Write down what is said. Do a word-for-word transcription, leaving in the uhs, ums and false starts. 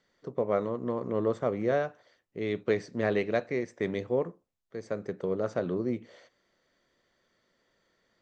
Tu papá no, no, no lo sabía, eh, pues me alegra que esté mejor, pues ante todo la salud y